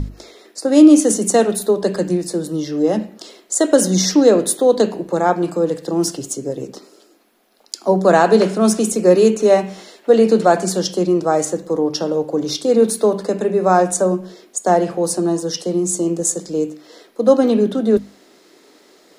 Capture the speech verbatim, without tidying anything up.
V Sloveniji se sicer odstotek kadilcev znižuje, se pa zvišuje odstotek uporabnikov elektronskih cigaret. O uporabi elektronskih cigaret je v letu dva tisoč štiriindvajset poročalo okoli štiri odstotke prebivalcev, starih osemnajst do štiriinsedemdeset let. Podoben je bil tudi